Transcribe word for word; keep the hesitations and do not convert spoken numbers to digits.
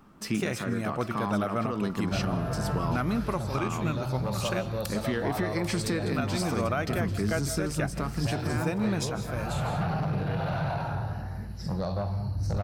και έχνη από ό,τι καταλαβαίνω από το κείμενο, να μην προχωρήσουν ενδεχομένως σε να δίνει δωράκια και κάτι τέτοια. Δεν είναι σαφές.